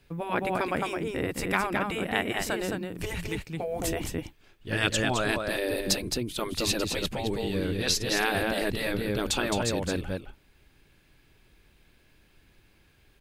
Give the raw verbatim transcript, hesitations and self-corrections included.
hvor det kommer, det kommer ind øh, til gavn, og det er æserne virkelig gode til. Ja, jeg tror, jeg tror at, at uh, ting, ting, som de sætter pris på i uh, Vest, det er, at det er, det er, det er jo tre år til et valg.